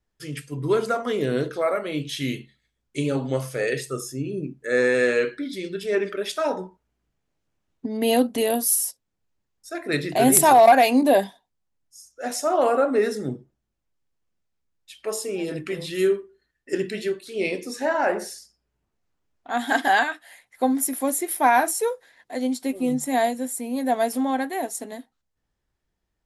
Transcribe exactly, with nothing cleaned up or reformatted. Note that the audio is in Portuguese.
assim, tipo, duas da manhã, claramente em alguma festa, assim, é, pedindo dinheiro emprestado. Meu Deus. Você acredita Essa nisso? hora ainda? Essa hora mesmo. Tipo assim, Meu ele Deus. pediu, ele pediu quinhentos reais. Ah, como se fosse fácil a gente ter quinhentos reais assim, ainda mais uma hora dessa, né?